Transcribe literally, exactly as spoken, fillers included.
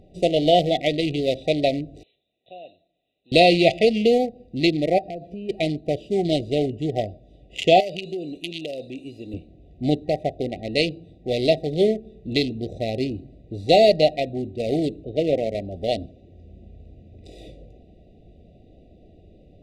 صلى الله عليه وسلم قال لا يحل لامرأة أن تصوم زوجها شاهد إلا بإذنه متفق عليه واللفظ للبخاري زاد أبو داود غير رمضان.